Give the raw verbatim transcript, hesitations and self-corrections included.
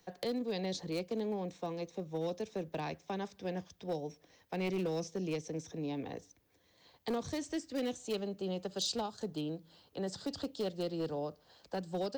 dat inwoners rekeninge ontvang het vir waterverbruik vanaf twintig twaalf, wanneer die laaste lesings geneem is. In Augustus twintig sewentien het 'n verslag gedien en is goedgekeur deur die Raad dat water